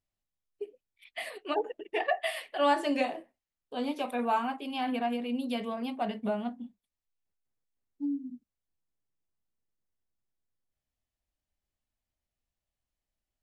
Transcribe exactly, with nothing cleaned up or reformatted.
Maksudnya termasuk nggak? Soalnya capek banget ini akhir-akhir ini jadwalnya padat banget. Hmm.